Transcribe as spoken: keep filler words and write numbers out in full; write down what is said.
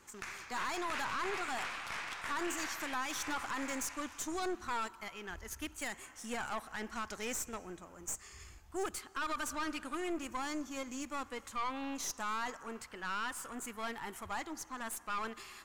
Der eine oder andere kann sich vielleicht noch an den Skulpturenpark erinnern. Es gibt ja hier auch ein paar Dresdner unter uns. Gut, aber was wollen die Grünen? Die wollen hier lieber Beton, Stahl und Glas und sie wollen einen Verwaltungspalast bauen,